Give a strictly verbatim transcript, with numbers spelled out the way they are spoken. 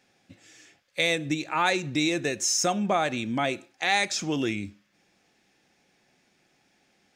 And the idea that somebody might actually